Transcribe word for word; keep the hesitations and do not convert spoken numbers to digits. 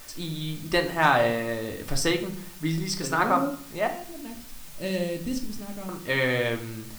i, i den her øh, Forsaken, vi lige skal snakke om. Ja, øh, det skal vi snakke om. Øh,